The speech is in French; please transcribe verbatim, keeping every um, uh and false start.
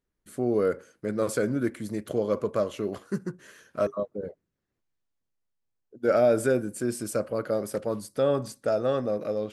Il faut, euh, maintenant, c'est à nous de cuisiner trois repas par jour. Alors, euh, de A à Z, tu sais, c'est- ça prend quand même, ça prend du temps, du talent. dans- Alors,